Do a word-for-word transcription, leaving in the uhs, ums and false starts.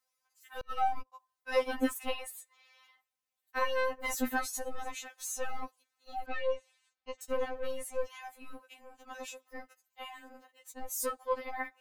So, in this case, uh, this refers to the mothership, so, you guys, it's been amazing to have you in the mothership group, and it's been so cool to interact